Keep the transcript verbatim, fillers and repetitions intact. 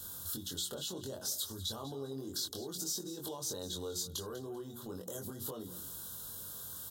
Features special guests where John Mulaney explores the city of Los Angeles during a week when every funny